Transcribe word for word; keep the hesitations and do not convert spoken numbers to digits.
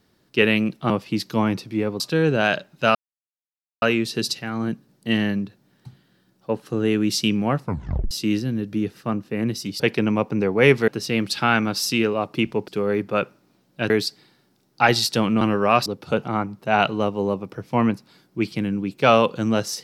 getting um, if he's going to be able to stir that values his talent, and hopefully we see more from him this season. It'd be a fun fantasy picking him up in their waiver. At the same time, I see a lot of people story, but there's I just don't know on a roster to put on that level of a performance week in and week out unless